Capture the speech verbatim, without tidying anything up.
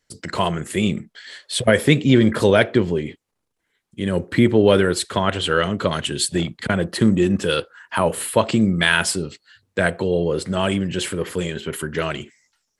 the common theme. So I think even collectively, you know, people, whether it's conscious or unconscious, they kind of tuned into how fucking massive that goal was, not even just for the Flames, but for Johnny.